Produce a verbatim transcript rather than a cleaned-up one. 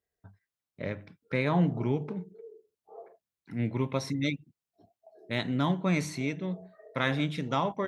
É pegar um grupo, um grupo assim, meio, é, não conhecido, para a gente dar